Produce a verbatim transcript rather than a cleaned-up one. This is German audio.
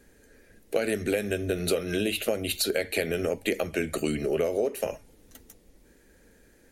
Bei dem blendenden Sonnenlicht war nicht zu erkennen, ob die Ampel grün oder rot war.